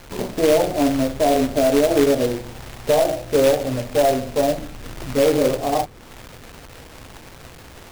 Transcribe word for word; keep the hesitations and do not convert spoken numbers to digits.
Scale on the sliding patio. We have a Dodge scale in the sliding front. Those are off.